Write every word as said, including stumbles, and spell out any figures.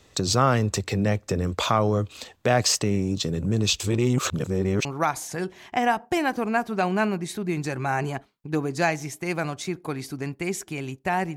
designed to connect and empower backstage and administrative. Russell era appena tornato da un anno di studio in Germania, dove già esistevano circoli studenteschi elitari